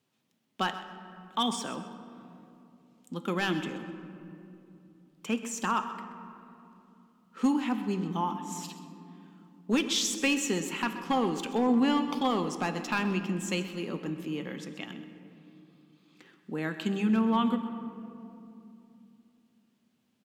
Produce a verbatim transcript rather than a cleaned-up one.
But also, look around you. Take stock. Who have we lost? Which spaces have closed or will close by the time we can safely open theaters again? Where can you no longer